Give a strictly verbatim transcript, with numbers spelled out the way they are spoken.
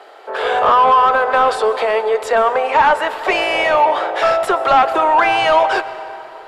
I wanna know, so can you tell me how's it feel to block the real?